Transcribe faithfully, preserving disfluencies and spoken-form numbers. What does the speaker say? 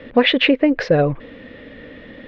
Why should she think so?